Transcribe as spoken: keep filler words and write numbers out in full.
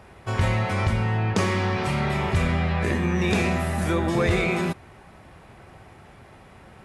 Beneath the waves.